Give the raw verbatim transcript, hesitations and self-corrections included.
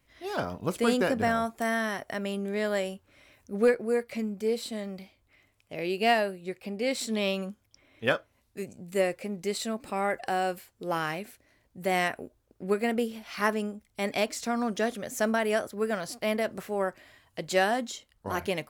Yeah, let's break that down. Think about that. I mean, really, we're we're conditioned. There you go. You're conditioning. Yep. The conditional part of life that we're going to be having an external judgment. Somebody else, we're going to stand up before a judge, right. like in a